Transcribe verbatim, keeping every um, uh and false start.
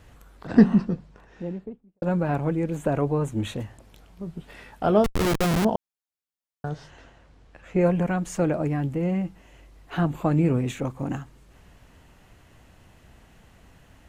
یعنی فکر می‌کردم به هر حال یه روز درا باز میشه. الان برنامه هست. خیال دارم سال آینده همخوانی رو اجرا کنم.